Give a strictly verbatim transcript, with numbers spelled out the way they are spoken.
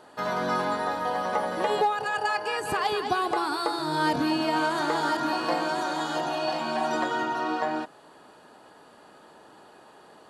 মরার আগে সাইবা মারিয়া